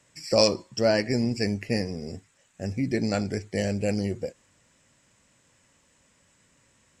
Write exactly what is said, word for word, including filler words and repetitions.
So dragons and kings, and he didn't understand any of it.